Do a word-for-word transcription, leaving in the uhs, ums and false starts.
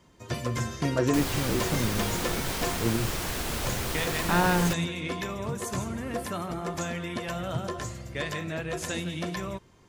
Sim, mas ele tinha isso mesmo. Ele... Ah.